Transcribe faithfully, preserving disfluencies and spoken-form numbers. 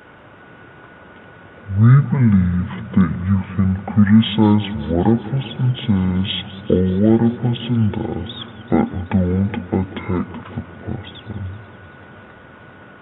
We believe that you can criticize what a person says or what a person does, but don't attack the person.